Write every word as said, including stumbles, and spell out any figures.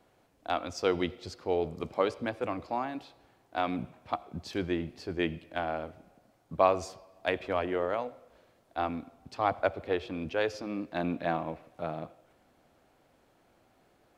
Um, and so we just called the post method on client um, to the, to the uh, Buzz A P I U R L, um, type application JSON, and our uh,